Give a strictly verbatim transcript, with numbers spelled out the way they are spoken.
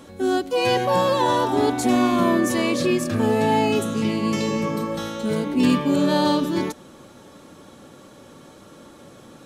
The people of the town say she's crazy. The people of the